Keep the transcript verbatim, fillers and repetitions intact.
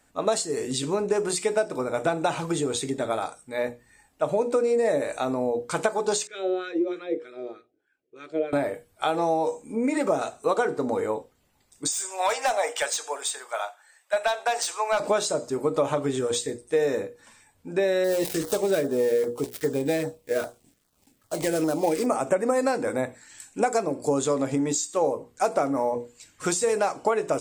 まあ、まして自分でぶつけたってことがだんだん白状してきたからね。だから本当にね、あの、片言しか言わないから、わからない。あの、見ればわかると思うよ。すごい長いキャッチボールしてるから。だ, だんだん自分が壊したっていうことを白状してって、で、接着剤でくっつけてね、いや、開けられない。もう今当たり前なんだよね。中の工場の秘密と、あとあの、不正な壊れた